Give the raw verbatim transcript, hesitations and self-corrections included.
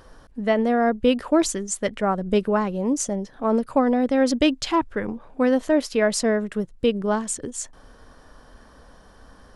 Then there are big horses that draw the big wagons, and on the corner there is a big tap room where the thirsty are served with big glasses.